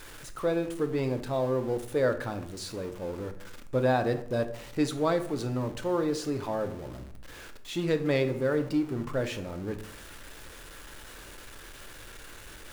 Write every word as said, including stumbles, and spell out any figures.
is credited for being a tolerable, fair kind of a slaveholder, but added that his wife was a notoriously hard woman. She had made a very deep impression on Richard.